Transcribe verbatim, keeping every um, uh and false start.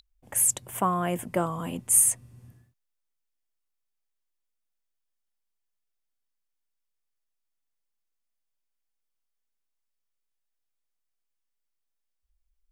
Next five guides.